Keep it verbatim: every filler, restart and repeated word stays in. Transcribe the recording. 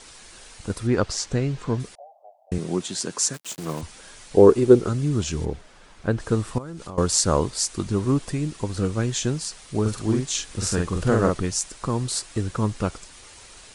that we abstain from anything which is exceptional or even unusual, and confine ourselves to the routine observations with which the psychotherapist comes in contact.